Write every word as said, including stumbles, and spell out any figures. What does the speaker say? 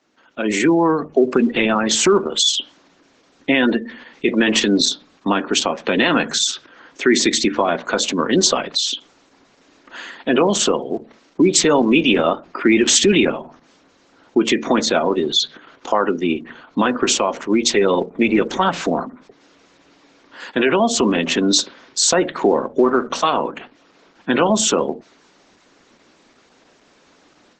Azure OpenAI Service. And it mentions Microsoft Dynamics three sixty-five Customer Insights. And also Retail Media Creative Studio, which it points out is part of the Microsoft Retail Media Platform. And it also mentions Sitecore Order Cloud, and also